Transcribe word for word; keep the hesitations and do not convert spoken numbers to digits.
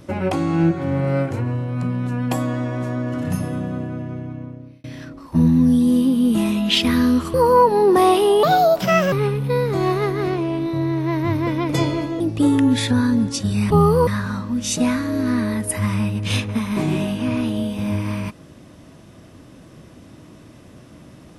红衣染上红梅开，冰霜结不下采。